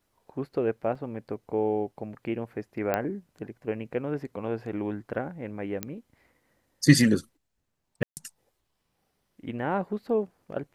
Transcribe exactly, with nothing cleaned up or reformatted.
Justo de paso me tocó como que ir a un festival de electrónica, no sé si conoces el Ultra en Miami. Sí, sí, los... Y nada, justo al